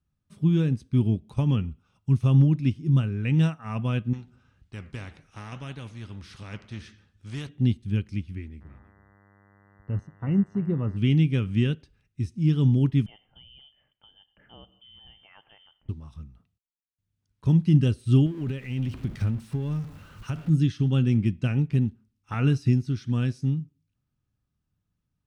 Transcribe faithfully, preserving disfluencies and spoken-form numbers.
früher ins Büro kommen und vermutlich immer länger arbeiten, der Berg Arbeit auf ihrem Schreibtisch wird nicht wirklich weniger. Das Einzige, was weniger wird, ist ihre Motivation zu machen. Kommt Ihnen das so oder ähnlich bekannt vor? Hatten Sie schon mal den Gedanken, alles hinzuschmeißen?